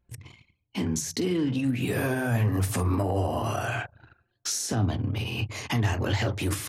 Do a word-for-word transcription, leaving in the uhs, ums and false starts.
And still you yearn for more. Summon me, and I will help you